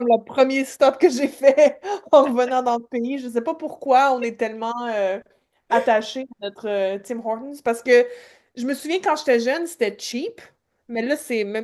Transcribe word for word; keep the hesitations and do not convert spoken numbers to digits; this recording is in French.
comme le premier stop que j'ai fait en revenant dans le pays. Je sais pas pourquoi on est tellement, heu, attachés à notre, heu, Tim Hortons parce que je me souviens quand j'étais jeune, c'était cheap, mais là, c'est même